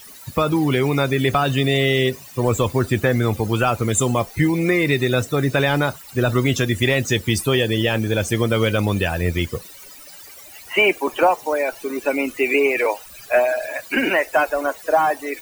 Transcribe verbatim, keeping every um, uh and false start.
Padule, una delle pagine, come so, forse il termine è un po' usato, ma insomma più nere della storia italiana, della provincia di Firenze e Pistoia degli anni della seconda guerra mondiale, Enrico. Sì, purtroppo è assolutamente vero, eh, è stata una strage